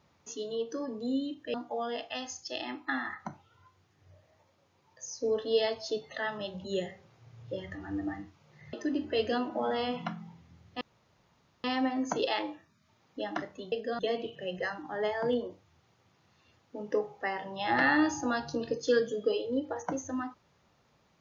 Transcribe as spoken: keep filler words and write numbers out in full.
sini tuh dipegang oleh S C M A, Surya Citra Media, ya teman-teman. Itu dipegang oleh M N C N. Yang ketiga dia dipegang oleh Link. Untuk pairnya semakin kecil juga ini pasti semakin